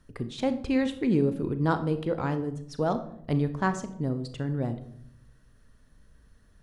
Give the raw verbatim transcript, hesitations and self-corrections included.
It could shed tears for you if it would not make your eyelids swell and your classic nose turn red.